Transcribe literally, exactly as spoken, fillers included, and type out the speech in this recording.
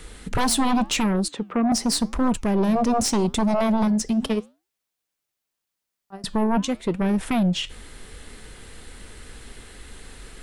persuaded Charles to promise his support by land and sea to the Netherlands in case were rejected by the French.